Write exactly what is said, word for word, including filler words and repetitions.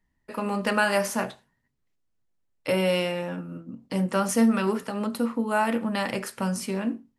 como un tema de azar. Eh, entonces me gusta mucho jugar una expansión